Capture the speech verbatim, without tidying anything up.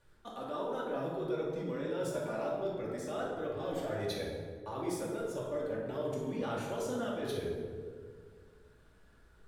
અગાઉના ગ્રાહકો તરફથી મળેલા સકારાત્મક પ્રતિસાદ પ્રભાવશાળી છે. આવી સતત સફળ ઘટનાઓ જોવી આશ્વાસન આપે છે.